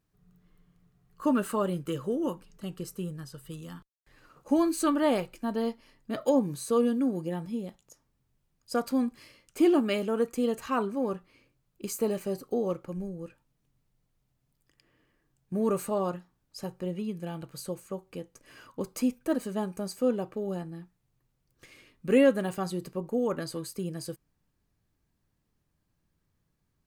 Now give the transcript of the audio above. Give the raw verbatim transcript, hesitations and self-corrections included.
Kommer far inte ihåg, tänker Stina-Sofia. Hon som räknade med omsorg och noggrannhet. Så att hon till och med lade till ett halvår istället för ett år på mor. Mor och far satt bredvid varandra på sofflocket och tittade förväntansfulla på henne. Bröderna fanns ute på gården, såg Stina-Sofia.